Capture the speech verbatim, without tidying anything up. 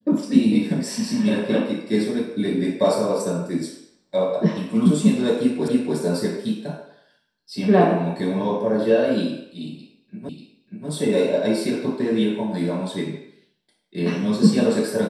Sí, sí, sí, mira que, que- que eso le, le- le pasa bastante. Es- a- incluso siendo de aquí, pues, y pues tan cerquita, siempre Claro. como que uno va para allá y, y no, y no sé, hay, hay cierto tedio, como digamos, en, eh, no sé si a los extranjeros